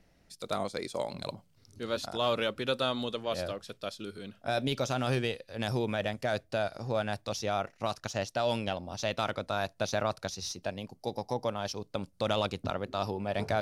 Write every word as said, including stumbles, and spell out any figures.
Sitten tämä on se iso ongelma. Hyvä, sitten Lauri, ja pidetään muuten vastaukset tässä lyhyin. Mikko sanoi hyvin, ne huumeiden käyttöhuoneet tosiaan ratkaisee sitä ongelmaa. Se ei tarkoita, että se ratkaisisi sitä niin kuin koko kokonaisuutta, mutta todellakin tarvitaan huumeiden